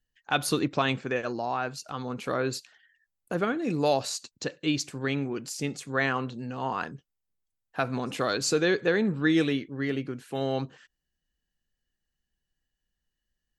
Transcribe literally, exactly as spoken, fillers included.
absolutely playing for their lives, um, Montrose. They've only lost to East Ringwood since round nine, have Montrose. So they're, they're in really, really good form.